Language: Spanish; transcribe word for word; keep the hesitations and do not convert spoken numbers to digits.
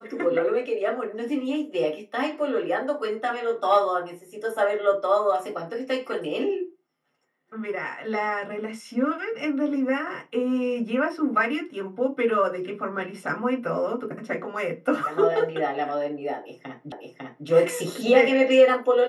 Tu pololo me quería morir, no tenía idea que estabas pololeando, cuéntamelo todo, necesito saberlo todo. ¿Hace cuánto que estáis con él? Mira, la relación en realidad eh, lleva su varios tiempo, pero de que formalizamos y todo, ¿tú cachai cómo es esto? La modernidad, la modernidad, hija, hija. Yo exigía que De, me pidieran pololo